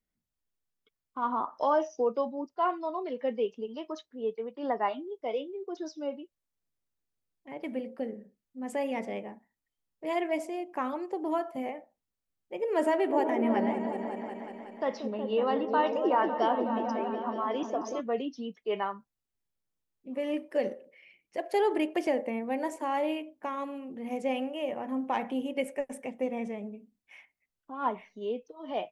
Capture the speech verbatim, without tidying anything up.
हाँ हाँ, और फोटो बूथ का हम दोनों मिलकर देख लेंगे, कुछ क्रिएटिविटी लगाएंगे, करेंगे कुछ उसमें भी। अरे बिल्कुल, मजा ही आ जाएगा। यार वैसे काम तो बहुत है, लेकिन मजा भी बहुत आने वाला है। सच में ये वाली पार्टी यादगार होनी चाहिए, हमारी सबसे बड़ी जीत के नाम। बिल्कुल। जब चलो ब्रेक पे चलते हैं, वरना सारे काम रह जाएंगे और हम पार्टी ही डिस्कस करते रह जाएंगे। हाँ ये तो है।